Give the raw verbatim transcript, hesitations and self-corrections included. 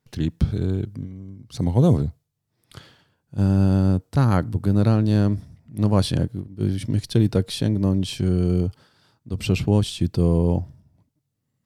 trip samochodowy. E, tak, bo generalnie, no właśnie, jakbyśmy chcieli tak sięgnąć do przeszłości, to